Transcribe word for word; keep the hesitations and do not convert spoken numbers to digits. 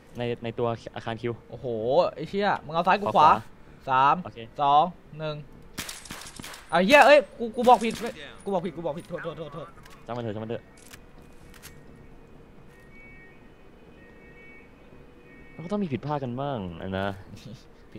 ในในตัวอาคารคิวโอ้โหไอ้เชี่ยมึงเอาซ้ายกูขวาสามสองหนึ่งไอ้เหี้ยเอ้ยกูกูบอกผิดกูบอกผิดกูบอกผิดโทษโทษโทษโทษจังมันเถอะจังมันเถอะก็ต้องมีผิดพลาดกันบ้างนะ